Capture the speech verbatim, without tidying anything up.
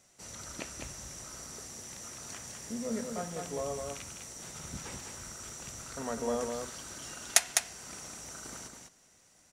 You go get find your glove. And my gloves.